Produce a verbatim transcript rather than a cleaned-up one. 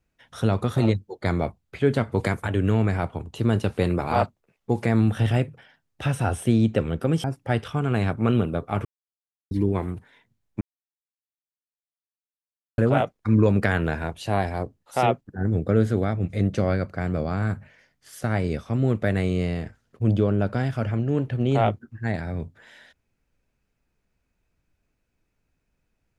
คือเราก็เคครับยเรียนโปรแกรมแบบพี่รู้จักโปรแกรม Arduino ไหมครับผมที่มันจะเป็นแบบว่าครับโปรแกรมคล้ายๆภาษา C แต่มันก็ไม่ใช่ Python อะไรครับมันเหมือนแบบเอารวมเรียกว่าครับทำรวมกันนะครับใช่ครับซึ่งตอนครับนั้นผมก็รู้สึกว่าผมเอนจอยกับการแบบว่าใส่ข้อมูลไปในหุ่นยนต์แล้วก็ให้เขาทำนู่นทำนี่ทำนั่นครับให้อะครับผม